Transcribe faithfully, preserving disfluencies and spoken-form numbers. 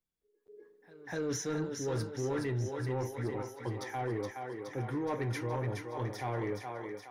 Henderson was born in North York, Ontario, but grew up in Toronto, Ontario.